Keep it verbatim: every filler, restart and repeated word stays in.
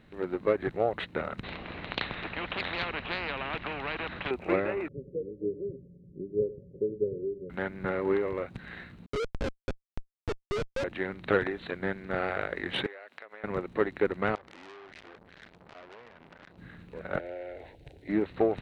Where the budget wants done. If you'll take me out of jail, I'll go right up to three well, days instead of a week. You get three days, and then uh, we'll uh, June thirtieth, and then uh, you see, I come in with a pretty good amount of years that I ran. Uh, you four.